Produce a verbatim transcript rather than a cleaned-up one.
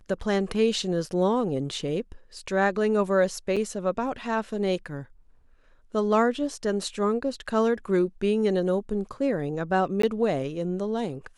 The plantation is long in shape, straggling over a space of about half an acre, the largest and strongest colored group being in an open clearing about midway in the length.